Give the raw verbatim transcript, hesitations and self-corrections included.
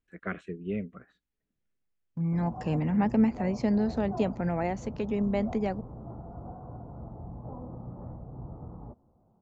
secarse bien, pues. No, ok, menos mal que me está diciendo eso el tiempo. No vaya a ser que yo invente y hago